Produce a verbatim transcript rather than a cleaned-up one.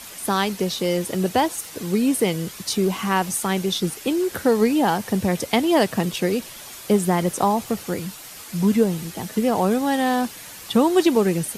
side dishes. And the best reason to have side dishes in Korea compared to any other country is that it's all for free. 무료입니다. 그게 얼마나 좋은 건지 모르겠어요.